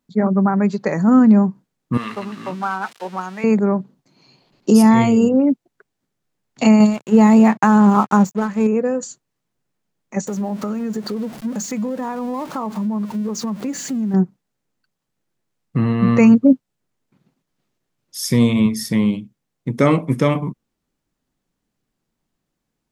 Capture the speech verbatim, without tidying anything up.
região do mar Mediterrâneo, uhum. o, mar, o Mar Negro, e Sim. aí, é, e aí a, a, as barreiras, essas montanhas e tudo, seguraram o local, formando como se fosse uma piscina. Hum, Entende? sim, sim. Então, então,